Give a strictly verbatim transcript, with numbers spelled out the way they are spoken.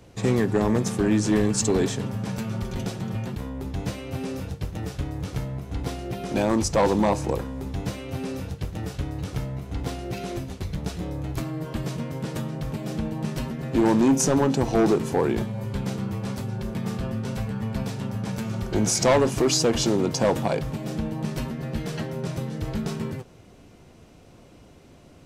King or grommets for easier installation. Now install the muffler. You will need someone to hold it for you. Install the first section of the tailpipe.